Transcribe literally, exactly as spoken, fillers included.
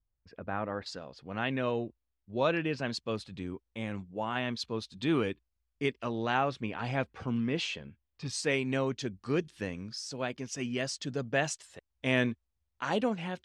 about ourselves, when I know what it is I'm supposed to do and why I'm supposed to do it, it allows me, I have permission to say no to good things so I can say yes to the best thing. And I don't have